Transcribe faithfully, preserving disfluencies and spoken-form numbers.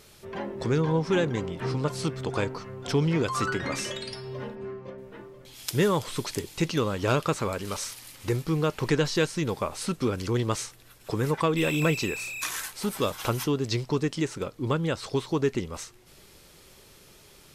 米のノンフライ麺に粉末スープとかよく調味料がついています。麺は細くて適度な柔らかさがあります。でんぷんが溶け出しやすいのかスープが濁ります。米の香りはいまいちです。スープは単調で人工的ですが旨味はそこそこ出ています。